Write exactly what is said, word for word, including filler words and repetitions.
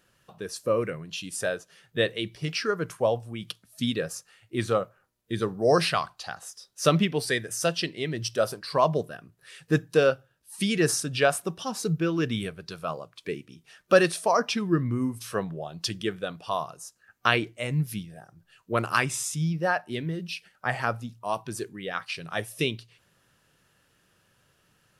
this photo, and she says that a picture of a twelve-week fetus is a is a Rorschach test. Some people say that such an image doesn't trouble them, that the fetus suggests the possibility of a developed baby, but it's far too removed from one to give them pause. I envy them. When I see that image, I have the opposite reaction. I think